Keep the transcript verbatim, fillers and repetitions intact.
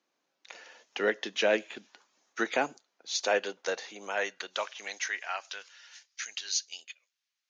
Director Jacob Bricker stated that he made the documentary after Printers Incorporated